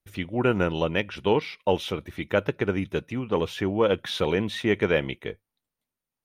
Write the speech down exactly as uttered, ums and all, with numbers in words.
Figuren en l'annex dos al certificat acreditatiu de la seua excel·lència acadèmica.